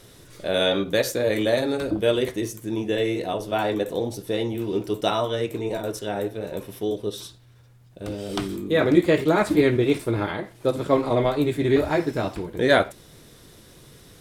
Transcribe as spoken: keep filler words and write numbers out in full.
Uh, beste Helene, wellicht is het een idee als wij met onze venue een totaalrekening uitschrijven en vervolgens... Um... Ja, maar nu kreeg ik laatst weer een bericht van haar dat we gewoon allemaal individueel uitbetaald worden. Ja.